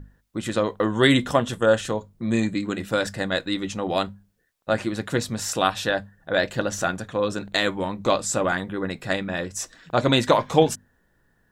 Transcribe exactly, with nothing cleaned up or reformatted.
which was a, a really controversial movie when it first came out, the original one. Like, it was a Christmas slasher about a killer Santa Claus, and everyone got so angry when it came out. Like, I mean, it's got a cult...